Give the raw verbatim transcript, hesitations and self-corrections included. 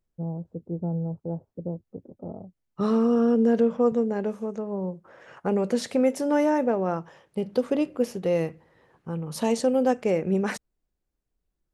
の赤眼のフラッシュバックとか。ああ、なるほど、なるほど。あの、私、鬼滅の刃は、ネットフリックスで、あの、最初のだけ見ました。